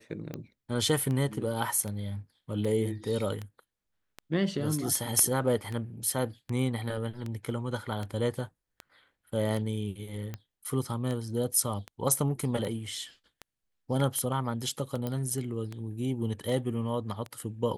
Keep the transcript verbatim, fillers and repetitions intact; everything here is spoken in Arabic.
فيلم يلا. انا شايف ان هي تبقى احسن يعني، ولا ايه؟ انت ايه ماشي. رايك؟ ماشي يا عم. اصل الساعه بقت، احنا ساعه اتنين، احنا بقينا بنتكلم داخل على تلاتة. فيعني آه، فول وطعمية بس دلوقتي صعب، واصلا ممكن ما الاقيش. وانا بصراحه ما عنديش طاقه ان انا انزل واجيب ونتقابل ونقعد نحط في اطباق